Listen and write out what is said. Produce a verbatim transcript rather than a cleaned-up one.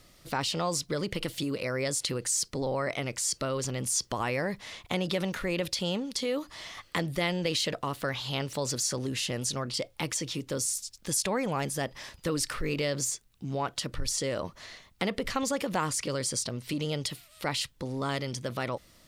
Professionals really pick a few areas to explore and expose and inspire any given creative team to, and then they should offer handfuls of solutions in order to execute those the storylines that those creatives want to pursue. And it becomes like a vascular system, feeding into fresh blood into the vital